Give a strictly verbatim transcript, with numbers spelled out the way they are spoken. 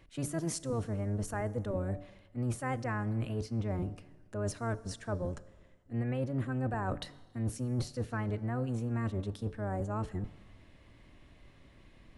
She set a stool for him beside the door, and he sat down and ate and drank, though his heart was troubled, and the maiden hung about, and seemed to find it no easy matter to keep her eyes off him.